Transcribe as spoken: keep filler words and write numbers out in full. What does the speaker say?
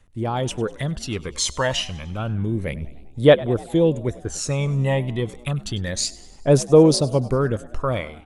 The eyes were empty of expression and unmoving, yet were filled with the same negative emptiness as those of a bird of prey.